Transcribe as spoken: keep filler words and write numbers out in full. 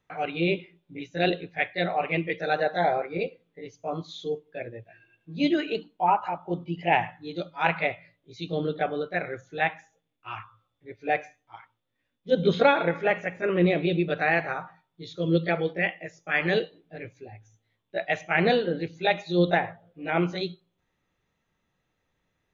और ये visceral effector organ पे चला जाता है और ये रिस्पॉन्स सोक कर देता है। ये जो एक पाथ आपको दिख रहा है, ये जो आर्क है, इसी को हम लोग क्या बोलते हैं, रिफ्लेक्स आर्क। Reflex arc. जो दूसरा रिफ्लेक्स एक्शन मैंने अभी अभी बताया था, जिसको हम लोग क्या बोलते हैं, स्पाइनल रिफ्लेक्स। तो स्पाइनल रिफ्लेक्स जो होता है, नाम से ही